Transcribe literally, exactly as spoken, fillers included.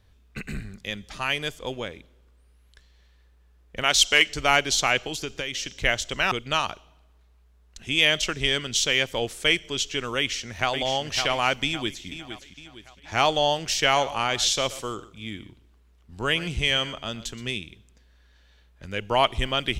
and pineth away. And I spake to thy disciples that they should cast him out, could not. He answered him and saith, O faithless generation, how long shall I be with you? How long shall I suffer you? Bring him unto me. And they brought him unto